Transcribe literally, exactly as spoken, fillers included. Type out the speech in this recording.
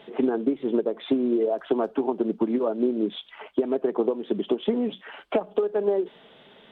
συναντήσεις μεταξύ αξιωματούχων του Υπουργείου Αμήνης για μέτρα οικοδόμησης εμπιστοσύνης, και αυτό ήταν